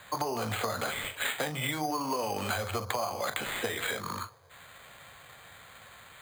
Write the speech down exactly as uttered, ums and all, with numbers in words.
Infernus, and you alone have the power to save him.